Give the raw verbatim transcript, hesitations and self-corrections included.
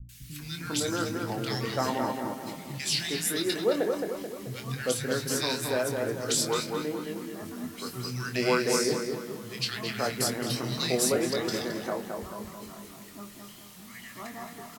Permanent home with dominant history is women. But the nursing home says that it didn't work for me. For four days, they tried to give me some Kool-Aid, but it didn't help.